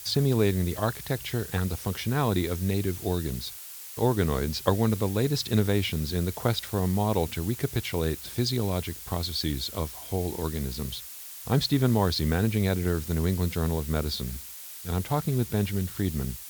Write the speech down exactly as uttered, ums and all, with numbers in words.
simulating the architecture and the functionality of native organs. Organoids are one of the latest innovations in the quest for a model to recapitulate physiologic processes of whole organisms. I'm Stephen Morrissey, Managing Editor of the New England Journal of Medicine, and I'm talking with Benjamin Friedman,